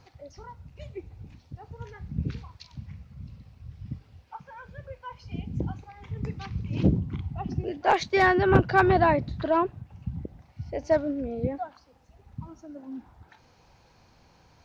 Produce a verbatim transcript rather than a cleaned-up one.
Daş deyəndə mən kamerayı tuturam. Seçə bilməyəcəm. Al sən də bunu.